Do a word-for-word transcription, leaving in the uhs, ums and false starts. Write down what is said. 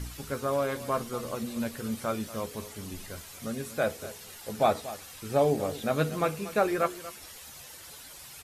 pokazała, jak bardzo oni nakręcali to pod publikę. No niestety. Popatrz, zauważ, nawet Magical i Raf...